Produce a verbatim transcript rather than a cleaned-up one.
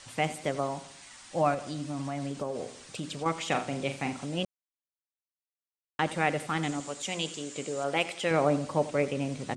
festival, or even when we go teach workshop in different communities. I try to find an opportunity to do a lecture or incorporate it into the